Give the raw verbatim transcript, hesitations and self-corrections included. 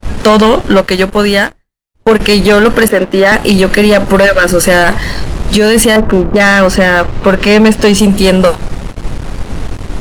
todo lo que yo podía, porque yo lo presentía y yo quería pruebas, o sea, yo decía que ya, o sea, ¿por qué me estoy sintiendo